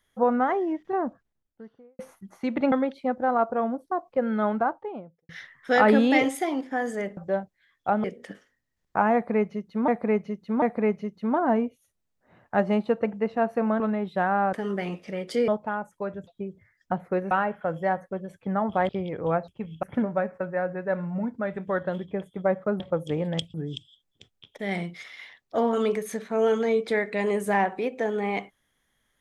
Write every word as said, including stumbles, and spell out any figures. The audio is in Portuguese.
Vou na Ita, porque se brincar, me tinha pra lá pra almoçar, porque não dá tempo. Foi o que eu Aí, pensei em fazer. a no- Eita. ai, acredite mais, acredite mais, acredite mais. A gente já tem que deixar a semana planejada, Também acredito. anotar as coisas que as coisas vai fazer, as coisas que não vai, que eu acho que que não vai fazer, às vezes é muito mais importante do que as que vai fazer, fazer, né? Fazer. É. Ô, amiga, você falando aí de organizar a vida, né?